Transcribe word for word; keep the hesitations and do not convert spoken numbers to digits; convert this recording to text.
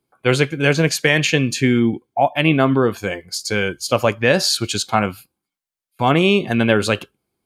There's a there's an expansion to all, any number of things, to stuff like this, which is kind of funny, and then there's like